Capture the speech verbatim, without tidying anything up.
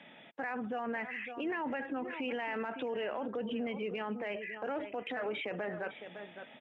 sprawdzone i na obecną chwilę matury od godziny dziewiątej rozpoczęły się bez zatrzymania.